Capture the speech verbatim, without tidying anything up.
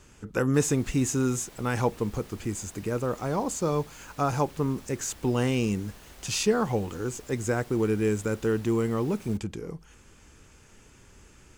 They're missing pieces, and I help them put the pieces together. I also uh, help them explain to shareholders exactly what it is that they're doing or looking to do.